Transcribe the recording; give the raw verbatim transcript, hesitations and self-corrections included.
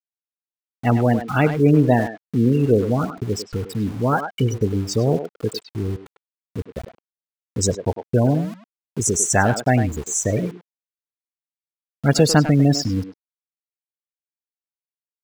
And when I bring that need or want to this person, what is the result that's here with them? Is it fulfilling? Is it satisfying? Is it safe? Or is there something missing?